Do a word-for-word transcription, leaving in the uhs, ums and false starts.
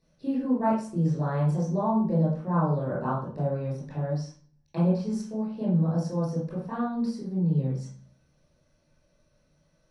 He who writes these lines has long been a prowler about the barriers of Paris, and it is for him a source of profound souvenirs.